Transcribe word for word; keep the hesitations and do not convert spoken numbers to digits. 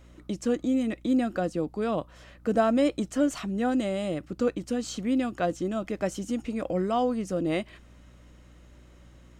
이천이 년까지였고요. 그 다음에 이천삼 년에부터 이천십이 년까지는 그러니까 시진핑이 올라오기 전에